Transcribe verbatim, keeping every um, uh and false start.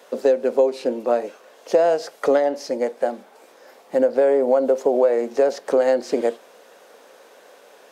of their devotion by just glancing at them in a very wonderful way, just glancing at